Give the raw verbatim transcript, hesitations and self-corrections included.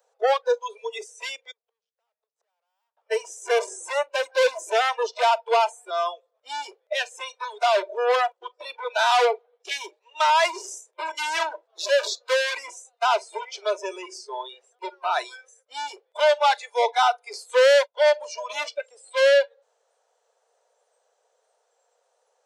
contas dos municípios tem sessenta e dois anos de atuação e é, sem dúvida alguma, o tribunal que mais puniu gestores nas últimas eleições do país. E, como advogado que sou, como jurista que sou,